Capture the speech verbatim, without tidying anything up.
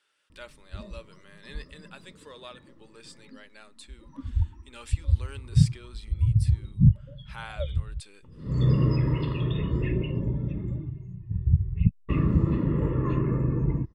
Definitely, I love it, man. And and I think for a lot of people listening right now too, you know, if you learn the skills you need to have in order to